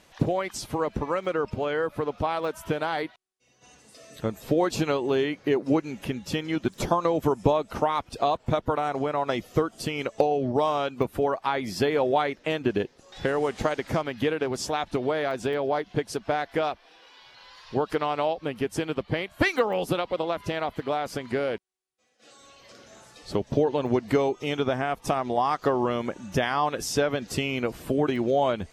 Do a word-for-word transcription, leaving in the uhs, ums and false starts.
points for a perimeter player for the Pilots tonight. Unfortunately, it wouldn't continue. The turnover bug cropped up. Pepperdine went on a thirteen oh run before Isaiah White ended it. Harewood tried to come and get it. It was slapped away. Isaiah White picks it back up. Working on Altman, gets into the paint. Finger rolls it up with the left hand off the glass and good. So Portland would go into the halftime locker room down seventeen forty-one.